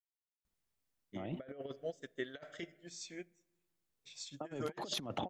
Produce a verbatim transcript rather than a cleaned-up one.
Et Oui. malheureusement, c'était l'Afrique du Sud. Je suis Ah, mais désolé. pourquoi tu m'as trompé?